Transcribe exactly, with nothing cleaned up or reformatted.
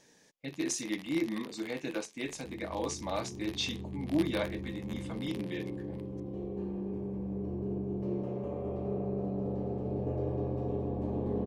Hätte es sie gegeben, so hätte das derzeitige Ausmaß der Chikungunya-Epidemie vermieden werden können.